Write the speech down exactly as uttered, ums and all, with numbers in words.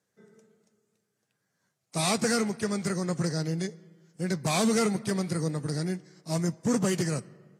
తాతగారు ముఖ్యమంత్రిగా ఉన్నప్పుడు కానివ్వండి, లేదంటే బాబు గారు ముఖ్యమంత్రిగా ఉన్నప్పుడు కానివ్వండి, ఆమె ఎప్పుడు బయటికి రాదు.